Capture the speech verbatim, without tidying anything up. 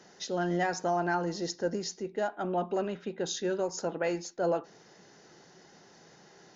l'enllaç de l'anàlisi estadística amb la planificació dels serveis de la